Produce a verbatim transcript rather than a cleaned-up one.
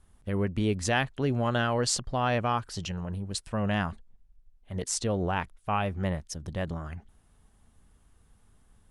There would be exactly one hour's supply of oxygen when he was thrown out, and it still lacked five minutes of the deadline.